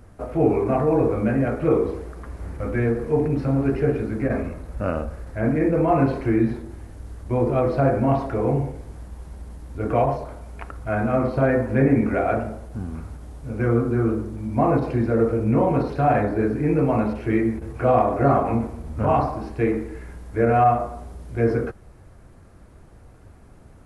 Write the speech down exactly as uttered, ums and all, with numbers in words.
Full, not all of them, many are closed, but they've opened some of the churches again. Ah. And in the monasteries, both outside Moscow, Zagorsk, and outside Leningrad, mm. there, were, there were monasteries that are of enormous size. There's in the monastery ground, vast estate, there are, there's a